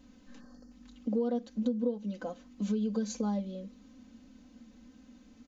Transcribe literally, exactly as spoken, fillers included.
Город Дубровников в Югославии.